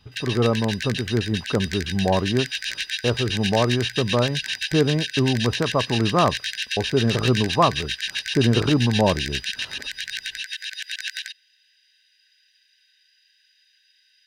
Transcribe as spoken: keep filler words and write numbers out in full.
programa onde tantas vezes invocamos as memórias, essas memórias também terem uma certa atualidade, ou serem renovadas, serem rememórias.